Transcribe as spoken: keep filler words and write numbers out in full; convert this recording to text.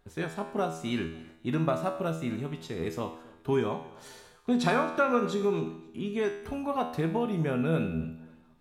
사 플러스 일, 이른바 사 플러스 일 협의체에서도요. 근데 자유한국당은 지금 이게 통과가 돼버리면은